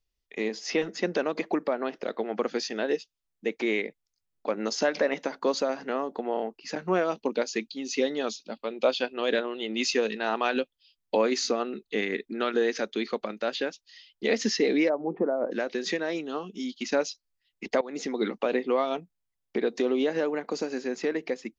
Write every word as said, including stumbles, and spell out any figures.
eh, sien- siento, ¿no? que es culpa nuestra como profesionales de que cuando saltan estas cosas, ¿no? Como quizás nuevas, porque hace quince años las pantallas no eran un indicio de nada malo, hoy son, eh, no le des a tu hijo pantallas, y a veces se desvía mucho la, la atención ahí, ¿no? Y quizás está buenísimo que los padres lo hagan, pero te olvidas de algunas cosas esenciales que hace